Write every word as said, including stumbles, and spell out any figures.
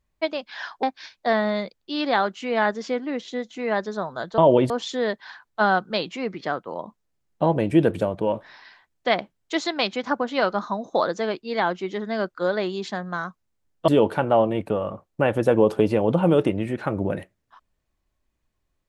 确定，我嗯、呃医疗剧啊，这些律师剧啊这种的，都哦，我一都是呃美剧比较多。哦美剧的比较多。对，就是美剧，它不是有一个很火的这个医疗剧，就是那个格雷医生吗？是有看到那个麦飞在给我推荐，我都还没有点进去看过呢。